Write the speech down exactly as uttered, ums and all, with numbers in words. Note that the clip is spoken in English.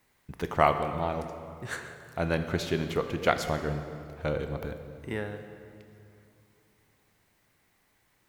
The crowd went wild. And then Christian interrupted Jack Swagger and hurt him a bit. Yeah.